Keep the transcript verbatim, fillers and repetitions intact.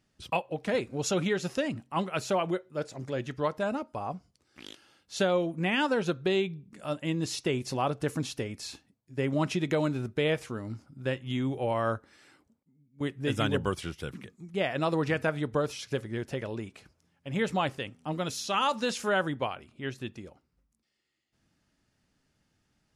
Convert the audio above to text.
Oh, okay. Well, so here's the thing. I'm, so I, let's, I'm glad you brought that up, Bob. So now there's a big, uh, in the states, a lot of different states, they want you to go into the bathroom that you are. With, it's on your birth certificate. Yeah. In other words, you have to have your birth certificate to take a leak. And here's my thing. I'm going to solve this for everybody. Here's the deal.